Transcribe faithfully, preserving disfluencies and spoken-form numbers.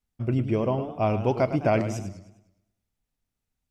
Handli biorą albo kapitalizm